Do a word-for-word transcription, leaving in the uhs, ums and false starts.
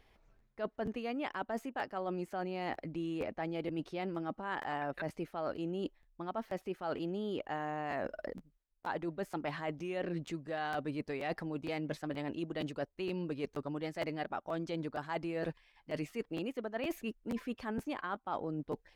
Kepentingannya apa sih Pak kalau misalnya ditanya demikian, mengapa uh, festival ini mengapa festival ini uh, Pak Dubes sampai hadir juga begitu ya, kemudian bersama dengan Ibu dan juga tim begitu. Kemudian saya dengar Pak Konjen juga hadir dari Sydney. Ini sebenarnya signifikansinya apa untuk